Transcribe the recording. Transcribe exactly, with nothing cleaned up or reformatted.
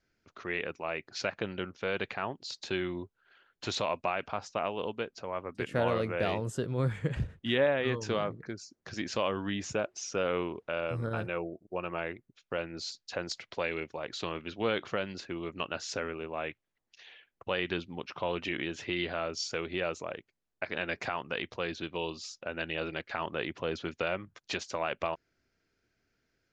created like second and third accounts to to sort of bypass that a little bit, to have a bit to try more to like of a, balance it more. yeah, yeah, oh to have because because it sort of resets. So um, uh-huh. I know one of my friends tends to play with like some of his work friends who have not necessarily like played as much Call of Duty as he has. So he has like an account that he plays with us, and then he has an account that he plays with them, just to like balance